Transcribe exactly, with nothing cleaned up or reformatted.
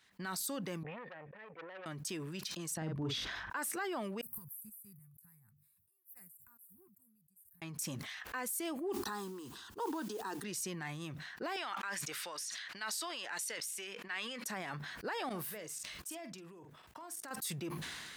Na so dem use am tie the lion tail reach inside bush. As lion wake up, see say dem tie am. Im vex ask, who do me dis kind thing? I say, who tie me? Nobody agree say na him. Lion ask the first. Na so he accept say na him tie am. Lion vex, tear the rope, come start to dey